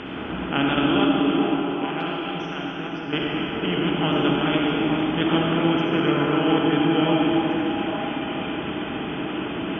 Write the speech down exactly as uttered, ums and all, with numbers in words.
And Allah subhanahu even on the night they come close to the road with